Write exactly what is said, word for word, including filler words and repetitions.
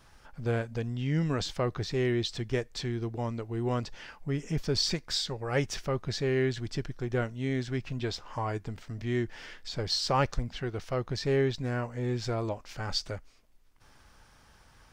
the the numerous focus areas to get to the one that we want. We if there's six or eight focus areas we typically don't use, we can just hide them from view. So cycling through the focus areas now is a lot faster.